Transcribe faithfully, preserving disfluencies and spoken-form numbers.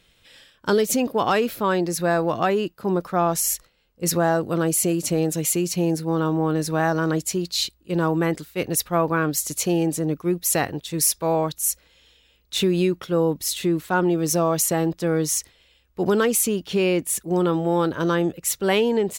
And I think what I find as well, what I come across as well when I see teens, I see teens one-on-one as well, and I teach, you know, mental fitness programs to teens in a group setting through sports, through youth clubs, through family resource centres. But when I see kids one-on-one and I'm explaining